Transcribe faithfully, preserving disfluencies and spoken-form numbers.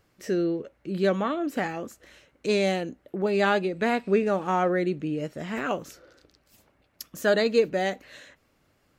to your mom's house. And when y'all get back, we gonna already be at the house. So they get back.